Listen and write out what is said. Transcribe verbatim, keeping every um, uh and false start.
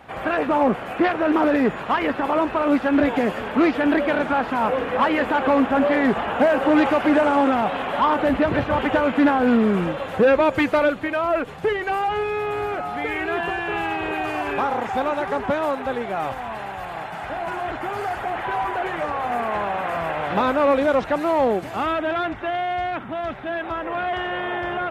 tres dos, pierde el Madrid. Ahí está, balón para Luis Enrique. Luis Enrique retrasa. Ahí está con Santi. El público pide la hora. Atención que se va a pitar el final. Se va a pitar el final. ¡Final! ¡Final! Barcelona campeón de Liga. Barcelona campeón de Liga. Manolo Oliveros, Camp Nou. Adelante, José Manuel.